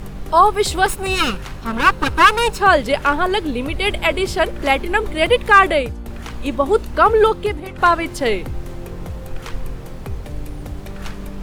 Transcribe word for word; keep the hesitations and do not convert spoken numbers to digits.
अविश्वसनीय, हमरा पता नहीं छल जे अहाँ लग limited edition platinum credit card अछि। ई बहुत कम लोग के भेट पाबैत छै।